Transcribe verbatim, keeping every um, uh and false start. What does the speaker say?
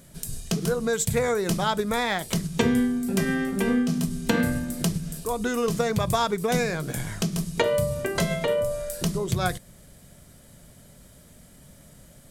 Little Miss Terry and Bobby Mack. Gonna do a little thing by Bobby Bland. It goes like